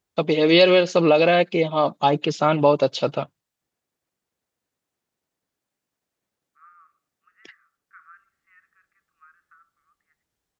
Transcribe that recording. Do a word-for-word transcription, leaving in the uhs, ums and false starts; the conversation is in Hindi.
तो बिहेवियर वेयर सब लग रहा है कि हाँ भाई किसान बहुत अच्छा था।